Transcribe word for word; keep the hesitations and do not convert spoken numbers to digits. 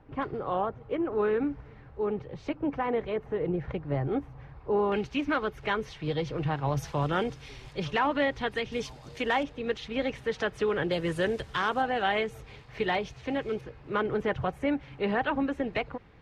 Kantenort in Ulm und schicken kleine Rätsel in die Frequenz. Und diesmal wird es ganz schwierig und herausfordernd. Ich glaube tatsächlich vielleicht die mit schwierigste Station, an der wir sind. Aber wer weiß, vielleicht findet man uns ja trotzdem. Ihr hört auch ein bisschen Back.